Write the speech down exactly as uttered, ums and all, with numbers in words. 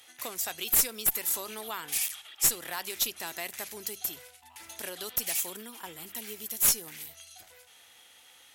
con Fabrizio mister Forno One su radio città aperta punto it. Prodotti da forno a lenta lievitazione.